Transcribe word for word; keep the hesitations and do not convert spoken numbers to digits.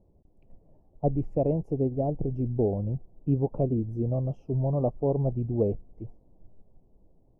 A differenza degli altri gibboni, i vocalizzi non assumono la forma di duetti.